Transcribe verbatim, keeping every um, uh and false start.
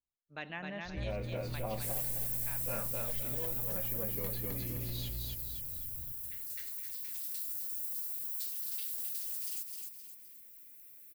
Bananas, Bananas yeah, that's awesome. No, no, actually, you know what? I'm actually going to go to these.